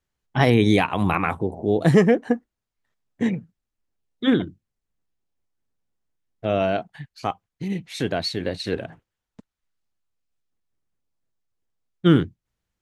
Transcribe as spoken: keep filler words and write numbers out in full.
哎呀，马马虎虎。嗯，呃，好，是的，是的，是的。嗯。